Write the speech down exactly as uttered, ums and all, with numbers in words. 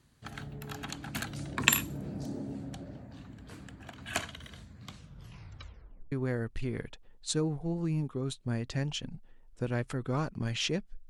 Everywhere appeared, so wholly engrossed my attention that I forgot my ship